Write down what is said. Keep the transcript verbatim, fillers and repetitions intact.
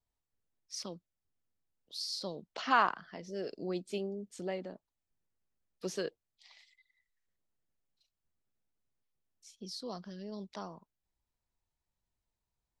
手手帕还是围巾之类的？不是。洗漱完可能会用到。